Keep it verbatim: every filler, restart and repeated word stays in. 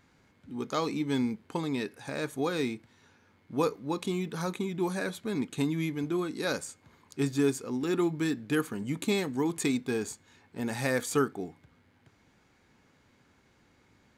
without even pulling it halfway, what what can you how can you do a half spin? Can you even do it? Yes. It's just a little bit different. You can't rotate this in a half circle.